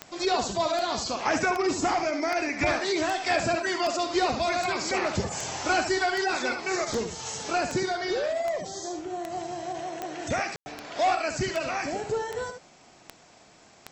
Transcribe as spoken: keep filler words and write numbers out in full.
Dios poderoso. I said we serve a mighty God. Dije que servimos un Dios poderoso. Recibe milagros. Recibe milagros. Oh, recíbela.